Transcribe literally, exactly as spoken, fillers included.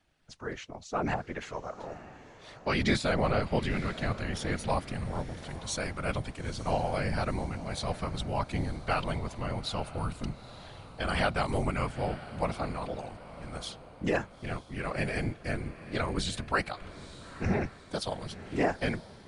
Inspirational. So I'm happy to fill that role. Well, you do say, I want to hold you into account there. You say it's lofty and horrible thing to say, but I don't think it is at all. I had a moment myself. I was walking and battling with my own self-worth, and and I had that moment of, well, what if I'm not alone in this? Yeah. You know, you know, and and and you know, it was just a breakup. Mm-hmm. That's all it was. Yeah. And